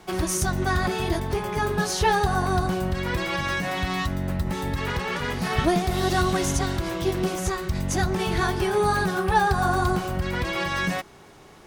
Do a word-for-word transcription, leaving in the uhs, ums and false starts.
For somebody to pick up my straw. Well, don't waste time, give me time, tell me how you wanna roll.